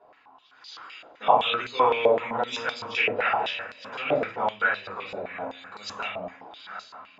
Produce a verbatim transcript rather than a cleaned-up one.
No, lo dico come una vista sincera, non è un bello questa